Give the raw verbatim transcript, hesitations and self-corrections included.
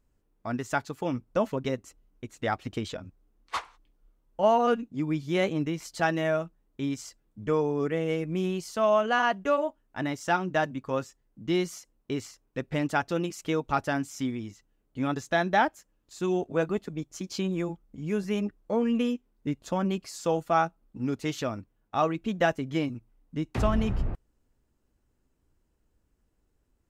On the saxophone, don't forget, it's the application. All you will hear in this channel is do, re, mi, sol, la, do. And I sound that because this is the pentatonic scale pattern series. Do you understand that? So we're going to be teaching you using only the tonic solfa notation. I'll repeat that again. The tonic